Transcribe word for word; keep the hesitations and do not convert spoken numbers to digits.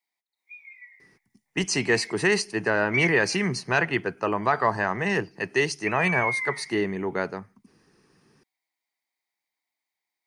Pitsikeskuse eestvedaja Mirje Sims märgib, et tal on väga hea meel, et Eesti naine oskab skeemi lugeda.